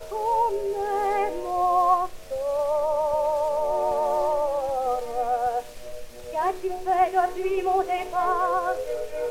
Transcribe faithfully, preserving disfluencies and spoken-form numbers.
Tu fais aujourd'hui mon départ.